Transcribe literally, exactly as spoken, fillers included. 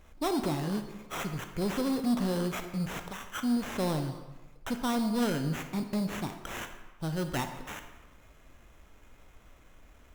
Long ago, he was busily engaged in scratching the soil to find worms and insects for her breakfast.